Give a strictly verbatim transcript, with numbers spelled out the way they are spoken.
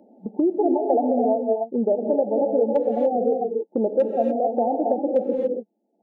சீக்கிரமா கிளம்புங்க, இந்த இடத்துல விளக்கு ரொம்ப கிடையாது. சில பேர் கண்ணில் சாந்து கட்டுப்பட்டு